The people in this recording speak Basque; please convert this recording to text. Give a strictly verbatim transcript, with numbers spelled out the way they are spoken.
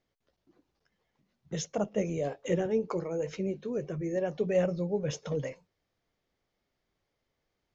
Estrategia eraginkorra definitu eta bideratu behar dugu bestalde.